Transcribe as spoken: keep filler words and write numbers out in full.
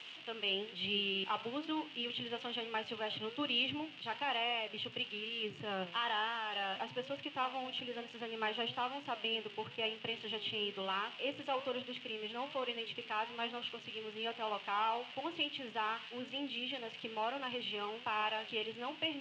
também de abuso e utilização de animais silvestres no turismo. Jacaré, bicho preguiça, arara. As pessoas que estavam utilizando esses animais já estavam sabendo porque a imprensa já tinha ido lá. Esses autores dos crimes não foram identificados, mas nós conseguimos ir até o local, conscientizar os indígenas que moram na região para que eles não permitam